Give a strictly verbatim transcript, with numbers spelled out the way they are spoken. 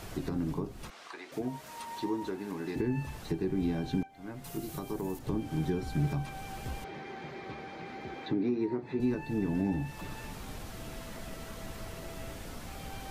있다는 것, 그리고 기본적인 원리를 제대로 이해하지 못하면 풀기 까다로웠던 문제였습니다. 전기기사 폐기 같은 경우